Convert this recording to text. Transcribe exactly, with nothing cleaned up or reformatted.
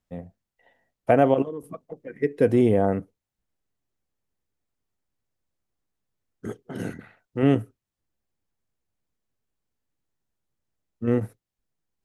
فانا والله بفكر في الحته دي يعني. مم. مم.